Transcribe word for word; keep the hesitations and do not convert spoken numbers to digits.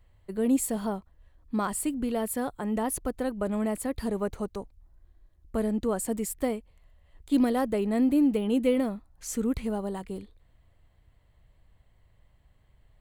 वर्गणीसह मासिक बिलाचं अंदाजपत्रक बनवण्याचं ठरवत होतो, परंतु असं दिसतंय की मला दैनंदिन देणी देणं सुरू ठेवावं लागेल.